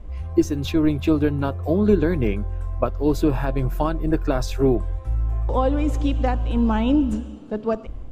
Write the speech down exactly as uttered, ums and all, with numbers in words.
is ensuring children not only learning but also having fun in the classroom. Always keep that in mind, that what